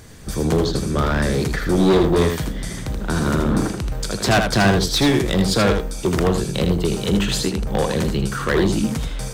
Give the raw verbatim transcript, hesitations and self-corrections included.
for most of my career with um, Attack Titans two, and so it wasn't anything interesting or anything crazy.